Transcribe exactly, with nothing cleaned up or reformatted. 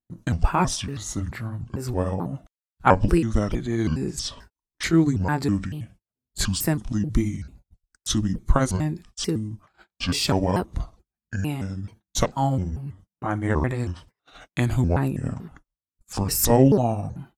imposter syndrome as well. I believe that it is truly my duty to simply be, to be present, to just show up and to own my narrative and who I am. For so long,